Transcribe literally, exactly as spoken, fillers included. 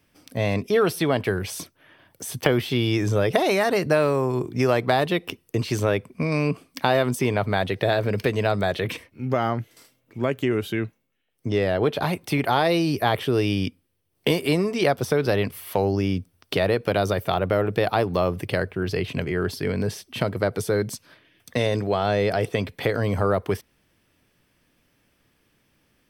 And Irisu enters. Satoshi is like, hey, I didn't know you like magic. And she's like, mm, I haven't seen enough magic to have an opinion on magic. Wow. Like Irisu. Yeah, which I, dude, I actually, in, in the episodes, I didn't fully get it. But as I thought about it a bit, I love the characterization of Irisu in this chunk of episodes. And why I think pairing her up with